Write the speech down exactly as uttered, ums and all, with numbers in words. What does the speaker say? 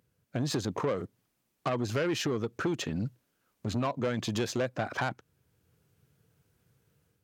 and this is a quote, I was very sure that Putin was not going to just let that happen.